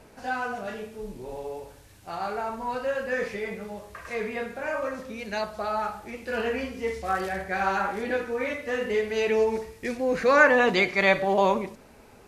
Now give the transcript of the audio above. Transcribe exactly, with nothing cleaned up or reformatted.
Dan manipungo, a la moda de chez nous, et vient prendre qui n'a pas une trottoir de paillaka, une couette de mérou, une mouchoir de crépon.